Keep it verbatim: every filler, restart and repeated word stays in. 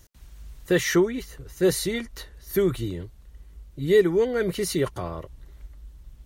Taccuyt, tasilt, tugi, yal wa amek i s-yeqqar.